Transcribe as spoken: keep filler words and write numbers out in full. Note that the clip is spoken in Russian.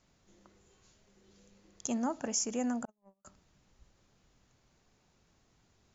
кино про сиреноголовых